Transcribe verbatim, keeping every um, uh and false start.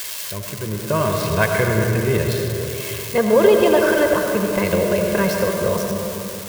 Dankie Benita, is lekker om te wees. Nou môre het julle groot aktiwiteit daar by Vrystaat Laerskool.